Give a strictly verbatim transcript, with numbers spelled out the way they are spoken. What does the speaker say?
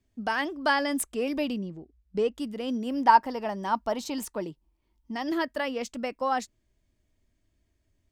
Bank balance ಕೇಳ್ಬೇಡಿ ನೀವು. ಬೇಕಿದ್ರೆ ನಿಮ್ ದಾಖಲೆಗಳನ್ನ ಪರಿಶೀಲಿಸ್ಕೊಳಿ. ನನ್ಹತ್ರ ಎಷ್ಟ್ ಬೇಕೋ ಅಷ್ಟ್